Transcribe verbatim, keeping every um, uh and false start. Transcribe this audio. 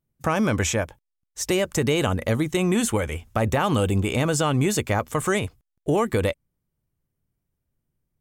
Prime membership. Stay up to date on everything newsworthy by downloading the Amazon Music app for free or go to